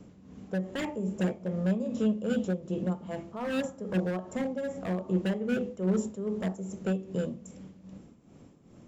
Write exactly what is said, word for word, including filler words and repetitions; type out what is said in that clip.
The fact is that the managing agent did not have powers to award tenders or evaluate those to participate in it.